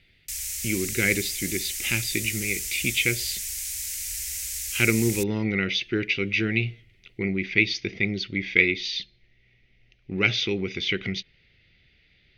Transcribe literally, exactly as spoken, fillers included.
you would guide us through this passage. May it teach us how to move along in our spiritual journey when we face the things we face, wrestle with the circumstances.